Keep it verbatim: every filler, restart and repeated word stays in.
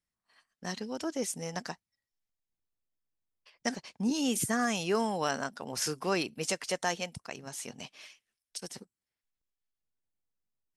なるほどですね。なんか、なんかに、さん、よんはなんかもうすごいめちゃくちゃ大変とか言いますよね。ちょっと